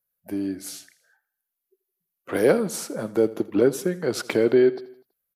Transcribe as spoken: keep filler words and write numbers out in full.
these prayers, and that the blessing is carried